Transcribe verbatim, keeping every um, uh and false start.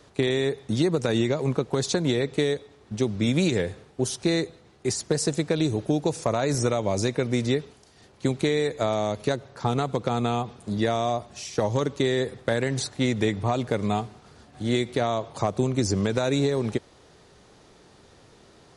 कि ये बताइएगा, उनका क्वेश्चन ये है कि जो बीवी है उसके स्पेसिफिकली हुकूक व फ़राइज़ ज़रा वाज़े कर दीजिए, क्योंकि क्या खाना पकाना या शौहर के पेरेंट्स की देखभाल करना ये क्या खातून की जिम्मेदारी है उनके